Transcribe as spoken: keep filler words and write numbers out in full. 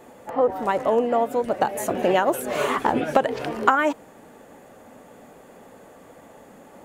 Quote from my own novel, but that's something else. Um, but I